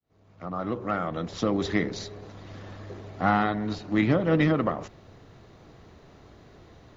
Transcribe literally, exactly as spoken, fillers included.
And I looked round, and so was his. And we heard only heard about